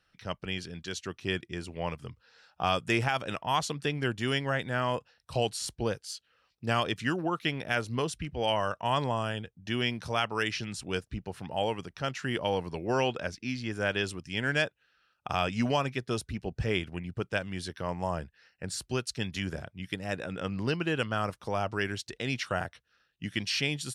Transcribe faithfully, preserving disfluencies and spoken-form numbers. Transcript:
companies, and DistroKid is one of them. Uh, they have an awesome thing they're doing right now called splits. Now, if you're working, as most people are, online, doing collaborations with people from all over the country, all over the world, as easy as that is with the internet, uh, you want to get those people paid when you put that music online. And splits can do that. You can add an unlimited amount of collaborators to any track. You can change the